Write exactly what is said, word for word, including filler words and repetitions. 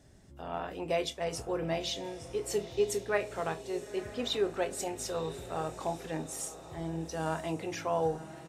uh, Engage-based automations. It's a, it's a great product. It, it gives you a great sense of uh, confidence and, uh, and control